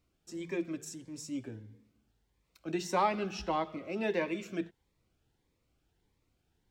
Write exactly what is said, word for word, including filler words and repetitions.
siegelt mit sieben Siegeln. Und ich sah einen starken Engel, der rief mit